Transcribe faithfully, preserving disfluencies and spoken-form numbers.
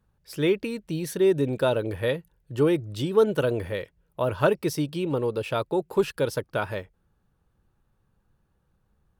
स्लेटी तीसरे दिन का रंग है, जो एक जीवंत रंग है, और हर किसी की मनोदशा को खुश कर सकता है.